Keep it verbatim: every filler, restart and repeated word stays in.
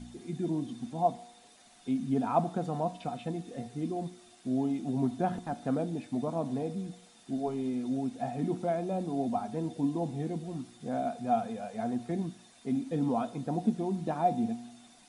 قدروا يظبطوها يلعبوا كذا ماتش عشان يتأهلوا، ومنتخب كمان مش مجرد نادي، ويتأهلوا فعلا، وبعدين كلهم هربهم. يعني الفيلم المع... انت ممكن تقول ده عادي،